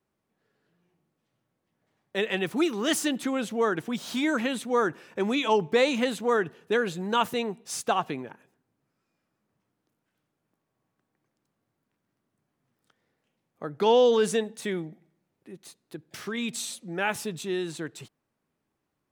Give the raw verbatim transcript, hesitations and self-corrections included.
And, and if we listen to his word, if we hear his word, and we obey his word, there is nothing stopping that. Our goal isn't to, it's to preach messages or to